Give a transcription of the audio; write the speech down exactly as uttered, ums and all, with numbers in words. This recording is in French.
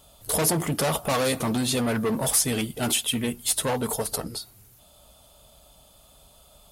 Trois ans plus tard paraît un deuxième album hors-série intitulé Histoire de Crostons.